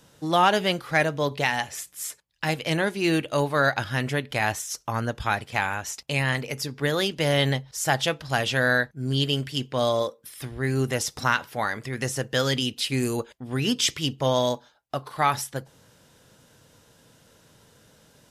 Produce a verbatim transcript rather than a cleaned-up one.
A lot of incredible guests. I've interviewed over a hundred guests on the podcast, and it's really been such a pleasure meeting people through this platform, through this ability to reach people across the